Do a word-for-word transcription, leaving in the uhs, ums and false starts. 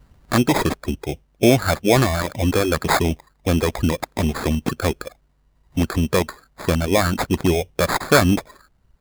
Ambitious people all have one eye on their legacy when they commit anything to paper. You can beg for an alliance with your best friend,